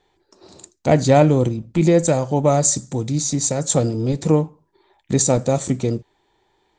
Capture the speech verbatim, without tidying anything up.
Ka jalo re ipiletsa go ba sepodisi sa Tshwane Metro le South African